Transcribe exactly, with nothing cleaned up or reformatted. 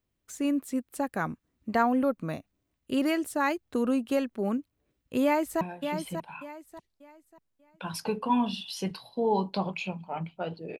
ᱣᱮᱠᱥᱤᱱ ᱥᱤᱫ ᱥᱟᱠᱟᱢ ᱰᱟᱣᱩᱱᱞᱳᱰ ᱢᱮ ᱤᱨᱟᱹᱞ ᱥᱟᱭ ᱛᱩᱨᱩᱭᱜᱮᱞ ᱯᱩᱱ, ᱮᱭᱟᱭᱥᱟᱭ, Je sais pas. Parce que quand je- c'est trop tordu, encore une fois, de